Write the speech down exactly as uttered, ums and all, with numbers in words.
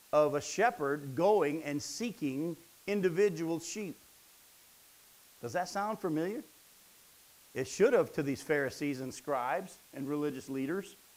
of a shepherd going and seeking individual sheep. Does that sound familiar? It should have to these Pharisees and scribes and religious leaders.